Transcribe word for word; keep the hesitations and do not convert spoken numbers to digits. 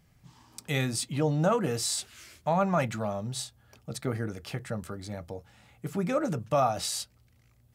is you'll notice on my drums, let's go here to the kick drum, for example. If we go to the bus,